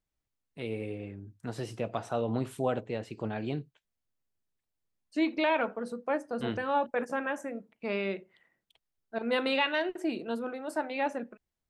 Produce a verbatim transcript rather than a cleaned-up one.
Eh, no sé si te ha pasado muy fuerte así con alguien. Sí, claro, por supuesto. O sea, Mm, tengo personas en que mi amiga Nancy, nos volvimos amigas el